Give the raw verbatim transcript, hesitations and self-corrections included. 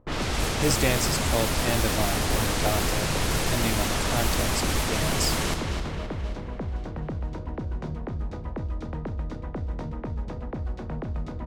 His dance is called Pandavan or Nagata, depending on the context of the dance.